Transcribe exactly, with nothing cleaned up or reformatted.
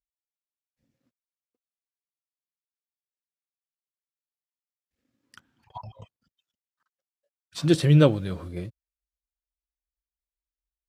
아. 진짜 재밌나 보네요 그게.